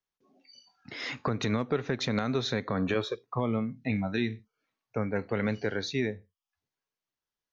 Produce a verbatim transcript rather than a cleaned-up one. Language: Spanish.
Continuó perfeccionándose con Josep Colom en Madrid, donde actualmente reside.